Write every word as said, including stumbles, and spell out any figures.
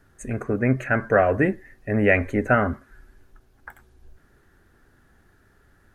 including Camp Rowdy and Yankeetown.